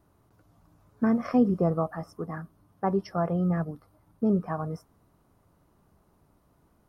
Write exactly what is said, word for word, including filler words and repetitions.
من خیلی دلواپس بودم، ولی چاره‌ای نبود. نمی‌توانستم